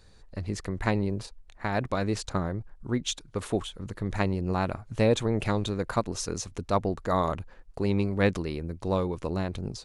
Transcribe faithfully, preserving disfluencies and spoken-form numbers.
and his companions had, by this time, reached the foot of the companion ladder, there to encounter the cutlasses of the doubled guard, gleaming redly in the glow of the lanterns.